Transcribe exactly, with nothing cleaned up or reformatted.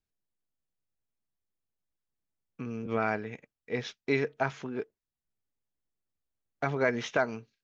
Mm, vale. Es, es Afga- Afganistán.